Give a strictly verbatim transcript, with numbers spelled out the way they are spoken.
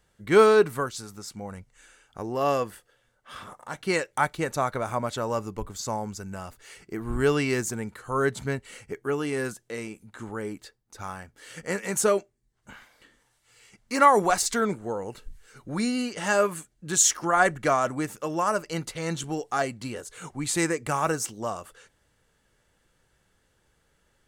Good verses this morning. I love, I can't, I can't talk about how much I love the book of Psalms enough. It really is an encouragement. It really is a great time. And, and so in our Western world, we have described God with a lot of intangible ideas. We say that God is love.